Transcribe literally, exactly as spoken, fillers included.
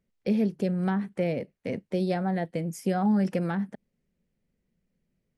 es el que más te, te, te llama la atención o el que más